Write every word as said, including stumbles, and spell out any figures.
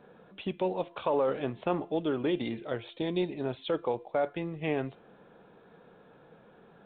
People of color and some older ladies are standing in a circle clapping hands.